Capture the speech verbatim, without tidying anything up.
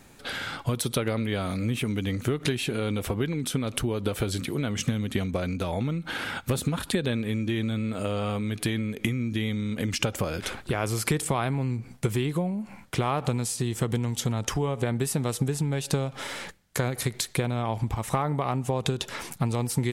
Heutzutage haben die ja nicht unbedingt wirklich äh, eine Verbindung zur Natur, dafür sind die unheimlich schnell mit ihren beiden Daumen. Was macht ihr denn in denen, äh, mit denen in dem, im Stadtwald? Ja, also es geht vor allem um Bewegung. Klar, dann ist die Verbindung zur Natur. Wer ein bisschen was wissen möchte, kriegt gerne auch ein paar Fragen beantwortet. Ansonsten geht